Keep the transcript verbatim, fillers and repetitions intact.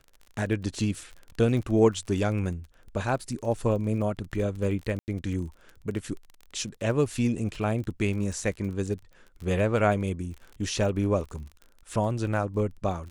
added the chief, turning towards the young man. Perhaps the offer may not appear very tempting to you, but if you should ever feel inclined to pay me a second visit, wherever I may be, you shall be welcome. Franz and Albert bowed.